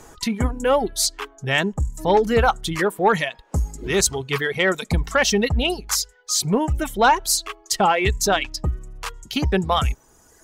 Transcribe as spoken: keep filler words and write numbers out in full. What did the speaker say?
to your nose. Then fold it up to your forehead. This will give your hair the compression it needs. Smooth the flaps, tie it tight. Keep in mind,